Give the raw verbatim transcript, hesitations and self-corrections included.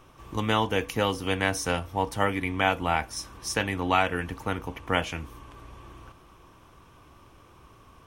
Limelda kills Vanessa while targeting Madlax, sending the latter into clinical depression.